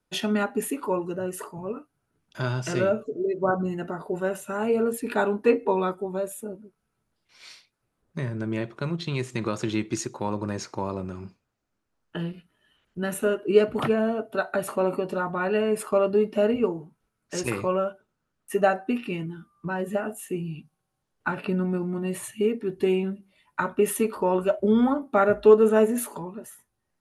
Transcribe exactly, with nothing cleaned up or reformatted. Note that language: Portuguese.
Chamei a psicóloga da escola, Ah, sei. ela levou a menina para conversar e elas ficaram um tempão lá conversando. É, na minha época não tinha esse negócio de psicólogo na escola, não. É. Nessa e é porque a tra a escola que eu trabalho é a escola do interior, é Sei. escola cidade pequena, mas é assim, aqui no meu município tem a psicóloga, uma para todas as escolas.